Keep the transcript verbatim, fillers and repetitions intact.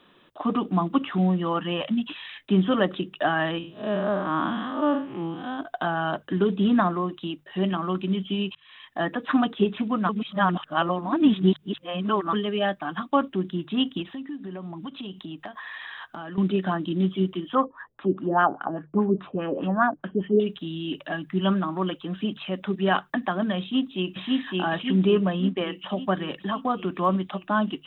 koduk mangpu chung yore ani tinso la chik lo di na lo ki phe na lo ki ni ji ta changma ke chibu na bu sina na lo no ni ni no lo le ya ta la ko tu ki ji ki su ku lo mangpu chi ki ta lungti khang ki ni ji tinso chik ya du che ema se ki gulam na lo la king si che thubya an ta na shi ji shi ji sunde mai be chokpare la ko tu do mi thop ta ki